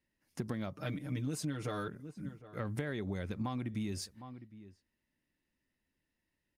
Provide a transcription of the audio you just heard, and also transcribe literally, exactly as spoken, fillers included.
to bring up. I mean, I mean, listeners are listeners are, are very aware that MongoDB is MongoDB is